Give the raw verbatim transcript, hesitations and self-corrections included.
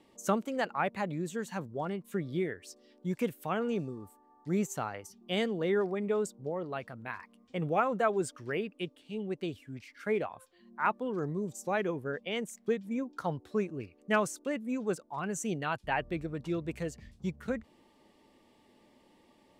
something that iPad users have wanted for years. You could finally move, resize, and layer windows more like a Mac. And while that was great, it came with a huge trade-off. Apple removed slide over and split view completely. Now, split view was honestly not that big of a deal because you could